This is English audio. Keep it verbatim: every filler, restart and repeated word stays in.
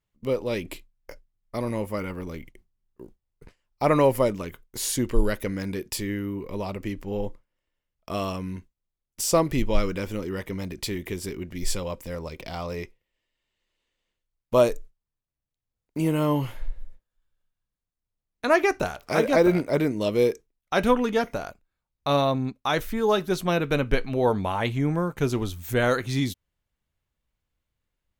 but like, I don't know if I'd ever like, I don't know if I'd like super recommend it to a lot of people. Um, some people I would definitely recommend it to because it would be so up there like alley. But, you know, and I get that. I, I, get I didn't. That. I didn't love it. I totally get that. Um, I feel like this might have been a bit more my humor because it was very. Because he's